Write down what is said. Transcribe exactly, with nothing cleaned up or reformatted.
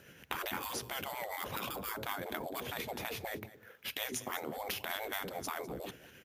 Da der Ausbildung junger Facharbeiter in der Oberflächentechnik stets einen hohen Stellenwert in seinem Beruf